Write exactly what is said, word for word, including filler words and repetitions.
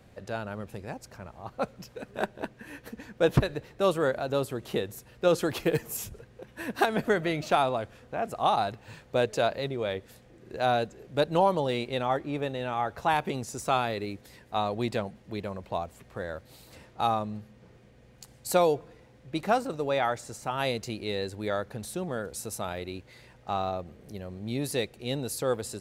Done, I remember thinking, that's kind of odd. but, but those were uh, those were kids. Those were kids. I remember being shocked, like, that's odd. But uh, anyway, uh, but normally in our even in our clapping society, uh, we don't we don't applaud for prayer. Um, so, because of the way our society is, we are a consumer society. Uh, you know, music in the services